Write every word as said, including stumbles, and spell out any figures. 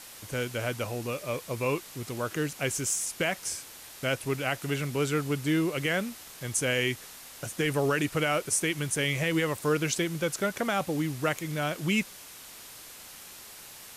to, that had to hold a, a, a vote with the workers. I suspect that's what Activision Blizzard would do again and say, they've already put out a statement saying, hey, we have a further statement that's going to come out, but we recognize, we